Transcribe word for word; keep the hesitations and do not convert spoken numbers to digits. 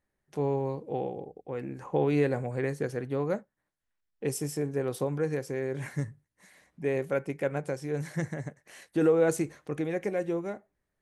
po- o, o el hobby de las mujeres de hacer yoga. Ese es el de los hombres de hacer, de practicar natación. Yo lo veo así, porque mira que la yoga